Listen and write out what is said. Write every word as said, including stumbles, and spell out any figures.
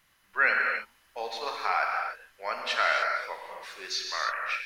Brim also had one child from her first marriage.